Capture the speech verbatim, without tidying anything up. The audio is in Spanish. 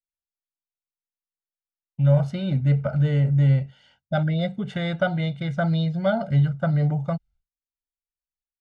No, sí, de, pa- de, de- también escuché también que esa misma, ellos también buscan